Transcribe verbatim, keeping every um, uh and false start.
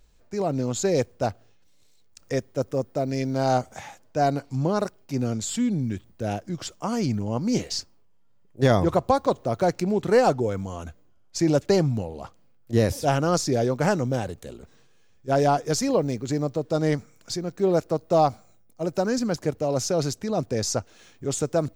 tilanne on se, että, että tota niin, tämän markkinan synnyttää yksi ainoa mies, Joo. joka pakottaa kaikki muut reagoimaan sillä temmolla yes. tähän asiaan, jonka hän on määritellyt. Ja, ja, ja silloin niin kuin, siinä, on, tota, niin, siinä on kyllä, tota, aletaan ensimmäistä kertaa olla sellaisessa tilanteessa, jossa tämän